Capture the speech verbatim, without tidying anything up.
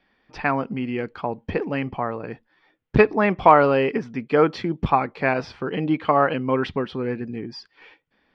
talent media called Pit Lane Parlay. Pit Lane Parlay is the go-to podcast for IndyCar and motorsports related news.